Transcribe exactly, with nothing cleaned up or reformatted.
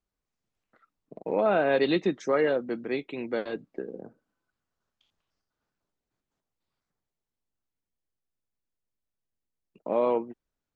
هو ريليتد شوية ببريكنج باد. اه